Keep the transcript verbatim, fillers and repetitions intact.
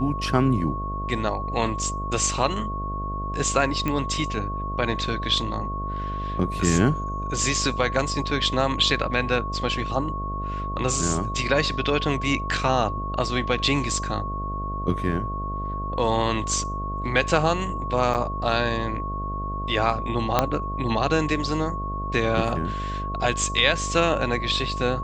Hu Chan-Yu. Genau, und das Han ist eigentlich nur ein Titel bei den türkischen Namen. Okay. Das siehst du, bei ganz vielen türkischen Namen steht am Ende zum Beispiel Han. Und das ist ja die gleiche Bedeutung wie Khan, also wie bei Genghis Khan. Okay. Und Metehan war ein, ja, Nomade, Nomade in dem Sinne, der okay. als erster in der Geschichte